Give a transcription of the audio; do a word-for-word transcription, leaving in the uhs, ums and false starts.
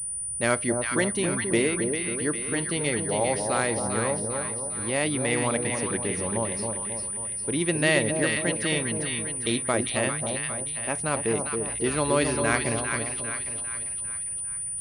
Now, if you're printing big, if you're printing a wall-sized mural, yeah, you may want to consider Digital Noise. But even then, if you're printing eight by ten, that's not big. Digital Noise is not going to